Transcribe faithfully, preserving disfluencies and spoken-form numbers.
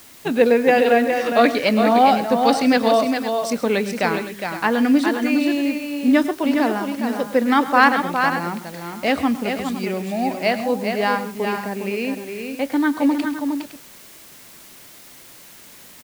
Τελευταία χρόνια. Όχι, εννοώ το πώς είμαι εγώ ψυχολογικά. Αλλά νομίζω ότι νιώθω πολύ καλά. Περνάω πάρα πολύ καλά. Έχω ανθρώπους γύρω μου, έχω δουλειά πολύ καλή. Έκανα ακόμα και